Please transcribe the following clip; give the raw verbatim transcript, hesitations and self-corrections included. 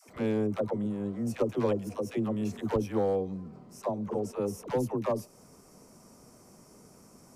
My taką inicjatywę legislacyjną, jeśli chodzi o sam proces konsultacji